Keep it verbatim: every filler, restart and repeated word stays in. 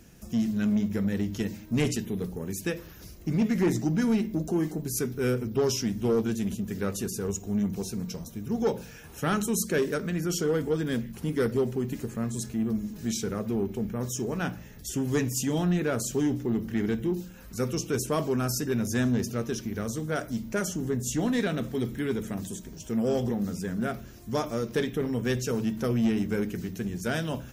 ti nam mig Amerike neće to da koriste. I mi bi ga izgubili ukoliko bi se e, došli do određenih integracija sa Evropskom unijom, posebno članstvo. I drugo, Francuska, ja, meni izašla je ove godine knjiga Geopolitika Francuske, imam više radova u tom pravcu, ona subvencionira svoju poljoprivredu zato što je slabo naseljena zemlja iz strateških razloga i ta subvencionirana poljoprivreda Francuske, što je ona ogromna zemlja, dva, teritorijalno veća od Italije i Velike Britanije zajedno,